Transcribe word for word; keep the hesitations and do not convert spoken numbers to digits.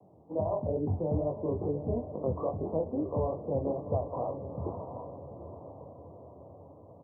Now, every ScanMask location across the country or scan mask dot com.